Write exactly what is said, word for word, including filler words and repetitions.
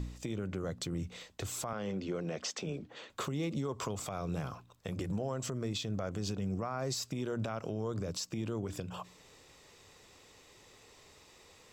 Theater Directory to find your next team. Create your profile now and get more information by visiting rise theater dot org. That's theater with an